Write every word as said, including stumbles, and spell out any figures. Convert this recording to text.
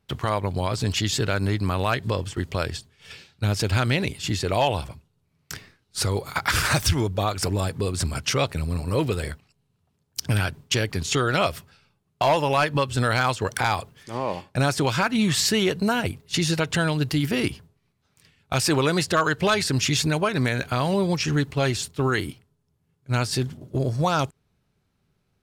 the problem was, and she said, I need my light bulbs replaced. And I said, how many? She said, all of them. So I, I threw a box of light bulbs in my truck, and I went on over there. And I checked, and sure enough, all the light bulbs in her house were out. Oh. And I said, well, how do you see at night? She said, I turn on the T V. I said, well, let me start replacing them. She said, no, wait a minute. I only want you to replace three. And I said, well, why?